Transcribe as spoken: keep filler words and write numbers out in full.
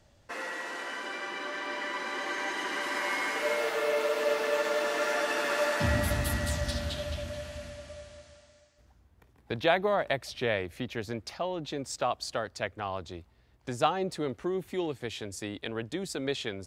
The Jaguar X J features intelligent stop-start technology designed to improve fuel efficiency and reduce emissions